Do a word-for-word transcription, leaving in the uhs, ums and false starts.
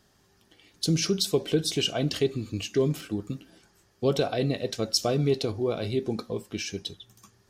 Zum Schutz vor plötzlich eintretenden Sturmfluten wurde eine etwa zwei Meter hohe Erhebung aufgeschüttet.